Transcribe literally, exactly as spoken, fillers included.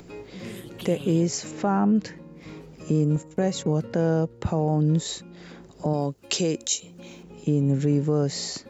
that is farmed in freshwater ponds or caged in rivers.